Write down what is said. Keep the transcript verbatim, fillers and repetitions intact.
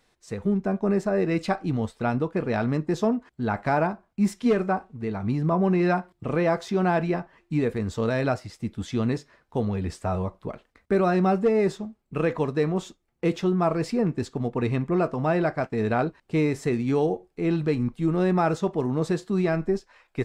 se juntan con esa derecha y mostrando que realmente son la cara izquierda de la misma moneda, reaccionaria y defensora de las instituciones como el Estado actual. Pero además de eso, recordemos hechos más recientes, como por ejemplo la toma de la catedral que se dio el veintiuno de marzo por unos estudiantes que